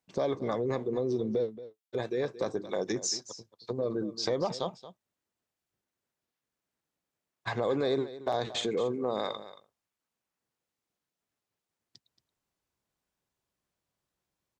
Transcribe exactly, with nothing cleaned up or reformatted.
بتاع اللي كنا عاملينها بمنزل امبارح ديت بتاعت الديتس، وصلنا للسابع صح؟ احنا قلنا ايه العاشر؟ قلنا